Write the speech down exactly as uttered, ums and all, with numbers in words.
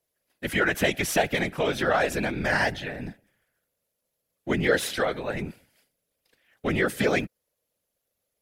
If you were to take a second and close your eyes and imagine when you're struggling, when you're feeling